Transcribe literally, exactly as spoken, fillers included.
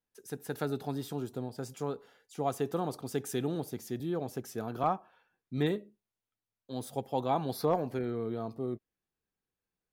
cette, cette phase de transition, justement. Ça, c'est toujours, c'est toujours assez étonnant parce qu'on sait que c'est long, on sait que c'est dur, on sait que c'est ingrat, mais on se reprogramme, on sort, on fait euh, un peu